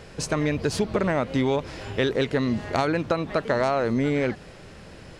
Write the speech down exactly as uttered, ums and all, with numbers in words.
Este ambiente es súper negativo, el, el que hablen tanta cagada de mí. El...